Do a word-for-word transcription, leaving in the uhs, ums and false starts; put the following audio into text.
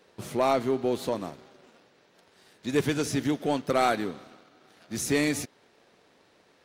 Flávio Bolsonaro. De Defesa Civil, contrário. De Ciência